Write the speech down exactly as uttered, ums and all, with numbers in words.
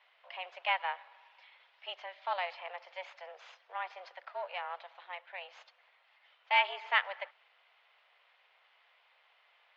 came together. Peter followed him at a distance, right into the courtyard of the high priest. There he sat with the